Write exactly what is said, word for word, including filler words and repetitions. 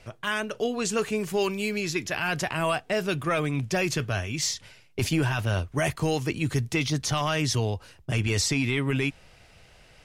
and always looking for new music to add to our ever-growing database. If you have a record that you could digitize or maybe a C D release,